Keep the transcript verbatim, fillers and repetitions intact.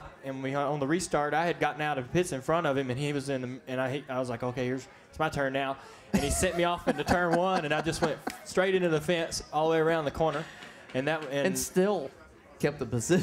And we on the restart, I had gotten out of pits in front of him, and he was in the, and I I was like, okay, here's it's my turn now. And he sent me off into turn one, and I just went straight into the fence all the way around the corner, and that and, and still kept the position.